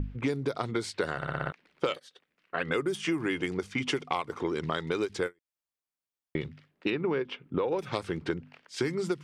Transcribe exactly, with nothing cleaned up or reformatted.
begin to understand. First, I noticed you reading the featured article in my military in which Lord Huffington sings the